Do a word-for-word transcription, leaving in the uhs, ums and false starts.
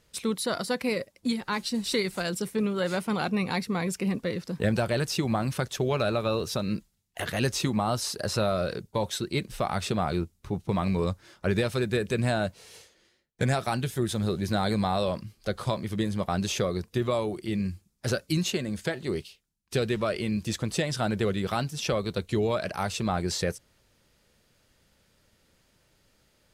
slutte sig, og så kan I aktiechefer altså finde ud af, hvad for en retning aktiemarkedet skal hen bagefter? Jamen, der er relativt mange faktorer, der allerede sådan er relativt meget altså, bokset ind for aktiemarkedet på, på mange måder. Og det er derfor, det er den her, den her rentefølsomhed, vi snakkede meget om, der kom i forbindelse med rentechokket, det var jo en... Altså, indtjeningen faldt jo ikke. Det var, det var en diskonteringsrente, det var de rentechokket, der gjorde, at aktiemarkedet satte